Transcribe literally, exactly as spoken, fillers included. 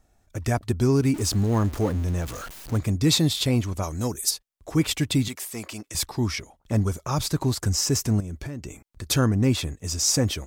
Adaptability is more important than ever. When conditions change without notice, quick strategic thinking is crucial. And with obstacles consistently impending, determination is essential.